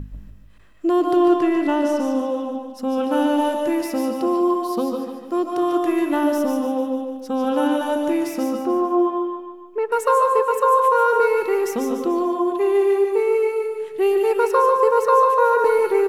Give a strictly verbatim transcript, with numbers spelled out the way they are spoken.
No do de la sol, sol la ti so do so, no do de la sol, sol la ti so do, mi fa sol mi fa sol fa mi re so do re mi, re mi fa sol mi fa sol fa mi re